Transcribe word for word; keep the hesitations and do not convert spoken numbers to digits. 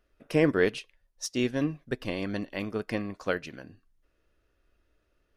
At Cambridge, Stephen became an Anglican clergyman.